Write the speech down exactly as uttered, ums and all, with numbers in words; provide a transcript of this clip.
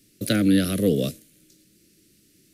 tämmöinen ja haroa.